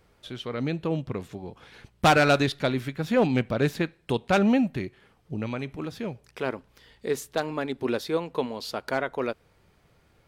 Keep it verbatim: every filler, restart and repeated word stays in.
asesoramiento a un prófugo para la descalificación me parece totalmente una manipulación. Claro, es tan manipulación como sacar a colación